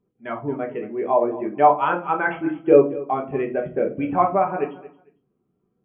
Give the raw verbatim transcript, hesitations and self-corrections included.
No, who am I kidding? We always do. No, I'm I'm actually stoked on today's episode. We talk about how to